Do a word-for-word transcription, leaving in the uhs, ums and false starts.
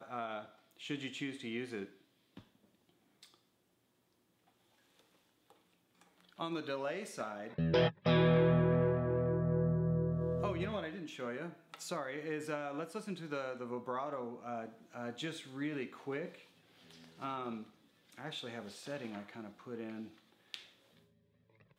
uh, should you choose to use it. On the delay side, oh, you know what I didn't show you, sorry, is uh, let's listen to the, the vibrato uh, uh, just really quick. Um, I actually have a setting I kind of put in.